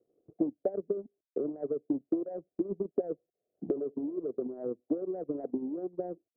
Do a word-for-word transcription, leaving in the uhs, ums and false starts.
su parte en las estructuras físicas de los civiles, en las escuelas, en las viviendas,